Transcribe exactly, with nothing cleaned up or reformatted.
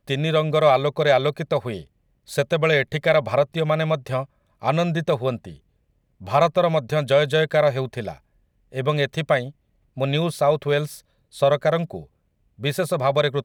ତିନି ରଙ୍ଗର ଆଲୋକରେ ଆଲୋକିତ ହୁଏ, ସେତେବେଳେ ଏଠିକାର ଭାରତୀୟମାନେ ମଧ୍ୟ ଆନନ୍ଦିତ ହୁଅନ୍ତି, ଭାରତର ମଧ୍ୟ ଜୟଜୟକାର ହେଉଥିଲା ଏବଂ ଏଥିପାଇଁ ମୁଁ ନିଉ ସାଉଥ୍ ୱେଲ୍ସ ସରକାରଙ୍କୁ ବିଶେଷ ଭାବରେ କୃ